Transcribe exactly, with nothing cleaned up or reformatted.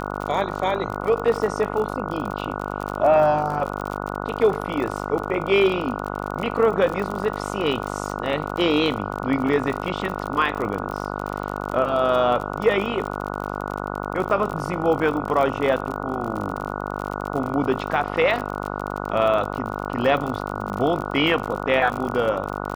Fale, fale. Meu T C C foi o seguinte, o uh, que, que eu fiz? Eu peguei micro-organismos eficientes, né? E M, do inglês Efficient Microorganisms. Uh, e aí, eu estava desenvolvendo um projeto com, com muda de café, uh, que, que leva um bom tempo até a muda